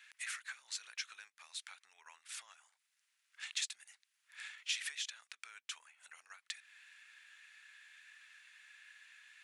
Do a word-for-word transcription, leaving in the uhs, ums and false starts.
If Raquel's electrical impulse pattern were on file... Just a minute. She fished out the bird toy and unwrapped it.